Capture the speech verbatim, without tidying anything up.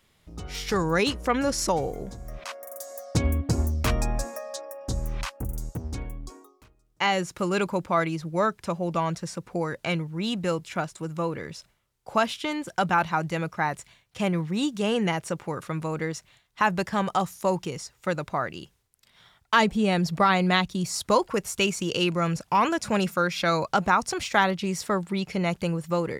Straight from the soul. As political parties work to hold on to support and rebuild trust with voters, questions about how Democrats can regain that support from voters have become a focus for the party. I P M's Brian Mackey spoke with Stacey Abrams on the twenty-first show about some strategies for reconnecting with voters.